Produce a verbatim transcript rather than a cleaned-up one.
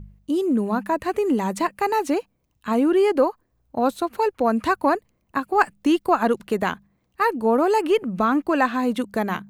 ᱤᱧ ᱱᱚᱶᱟ ᱠᱟᱛᱷᱟ ᱛᱮᱧ ᱞᱟᱡᱟᱜ ᱠᱟᱱᱟ ᱡᱮ ᱟᱹᱭᱩᱨᱤᱭᱟᱹ ᱫᱚ ᱚᱥᱚᱯᱷᱚᱞ ᱯᱚᱱᱛᱷᱟ ᱠᱷᱚᱱ ᱟᱠᱚᱣᱟᱜ ᱛᱤ ᱠᱚ ᱟᱹᱨᱩᱵ ᱠᱮᱫᱟ ᱟᱨ ᱜᱚᱲᱚ ᱞᱟᱹᱜᱤᱫ ᱵᱟᱝ ᱠᱚ ᱞᱟᱦᱟ ᱦᱤᱡᱩᱜ ᱠᱟᱱᱟ ᱾